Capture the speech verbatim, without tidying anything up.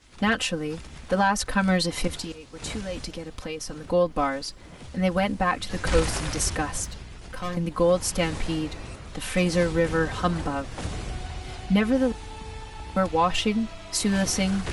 Naturally, the last comers of fifty-eight were too late to get a place on the gold bars, and they went back to the coast in disgust, calling the gold stampede the Fraser River humbug. Nevertheless, were washing, sluicing,